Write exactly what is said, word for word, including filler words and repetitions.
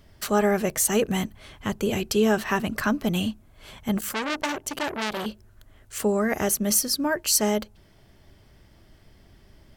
flutter of excitement at the idea of having company, and flew back to get ready, for, as Missus March said,